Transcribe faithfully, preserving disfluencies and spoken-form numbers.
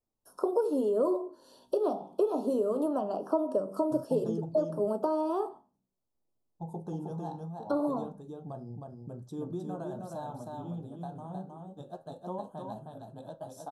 Không có hiểu, ý là ý là hiểu nhưng mà lại không kiểu không thực Không hiện tin theo của người ta á. không không tin nữa hả? Ờ, Tự dưng tự dưng mình mình mình chưa biết nó ra làm sao, mà kiểu như người ta nói lợi ích là tốt hay là hay là lợi ích là